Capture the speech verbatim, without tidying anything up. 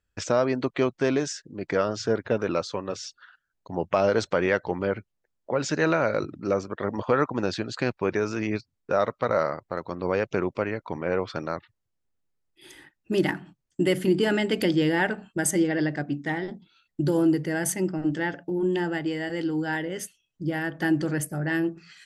Estaba viendo qué hoteles me quedaban cerca de las zonas como padres para ir a comer. ¿Cuál sería la, las re- mejores recomendaciones que me podrías ir, dar para, para cuando vaya a Perú para ir a comer o cenar? Mira, definitivamente que al llegar vas a llegar a la capital, donde te vas a encontrar una variedad de lugares, ya tanto restaurante.